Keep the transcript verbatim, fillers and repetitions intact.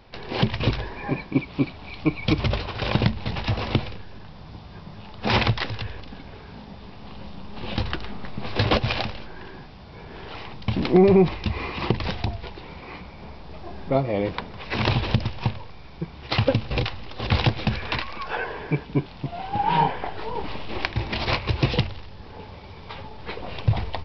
Go ahead.